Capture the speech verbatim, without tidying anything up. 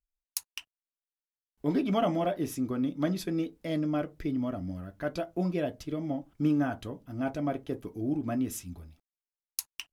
Onge gimoro amora e singoni manyiso ni en mar piny moro amora kata onge ratiro mo mi ng'ato ang'ata mar ketho ouru manie singoni.